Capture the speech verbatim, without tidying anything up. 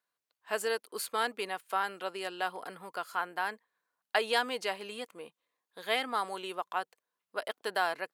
حضرت عثمان بن عفان رضی اللہ عنہ کا خاندان ایام جاہلیت میں غیر معمولی وقعت و اقتدار رکھتا